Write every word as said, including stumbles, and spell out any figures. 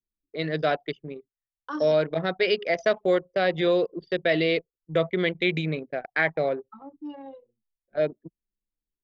इन आज़ाद कश्मीर और ओके। वहाँ पे एक ऐसा फोर्ट था जो उससे पहले डॉक्यूमेंटेड ही नहीं था एट ऑल। ओके। अ